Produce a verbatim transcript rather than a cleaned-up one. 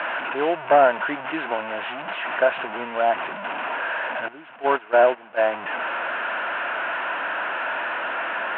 The old barn creaked dismally as each gust of wind racked it, and the loose boards rattled and banged.